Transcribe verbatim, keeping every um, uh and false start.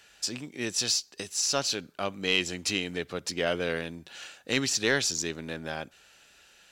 So it's just it's such an amazing team they put together, and Amy Sedaris is even in that.